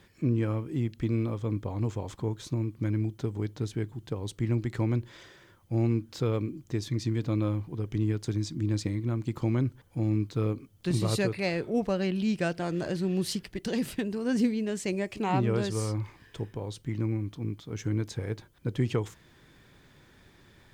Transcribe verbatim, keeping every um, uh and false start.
Ja, ich bin auf einem Bauernhof aufgewachsen und meine Mutter wollte, dass wir eine gute Ausbildung bekommen. Und ähm, deswegen sind wir dann, äh, oder bin ich ja zu den Wiener Sängerknaben gekommen. Und, äh, das ist ja gleich obere Liga dann, also Musik betreffend, oder? Die Wiener Sängerknaben. Ja, es war eine Top-Ausbildung und, und eine schöne Zeit. Natürlich auch